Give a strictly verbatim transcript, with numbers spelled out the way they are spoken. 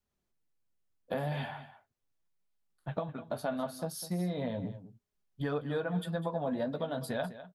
Eh, es compl- o sea, no sé si... Yo, yo duré mucho tiempo como lidiando con la ansiedad